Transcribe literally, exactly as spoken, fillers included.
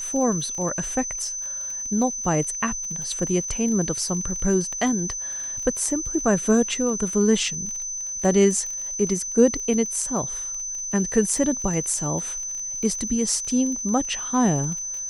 forms or effects, not by its aptness for the attainment of some proposed end, but simply by virtue of the volition, that is, it is good in itself, and considered by itself, is to be esteemed much higher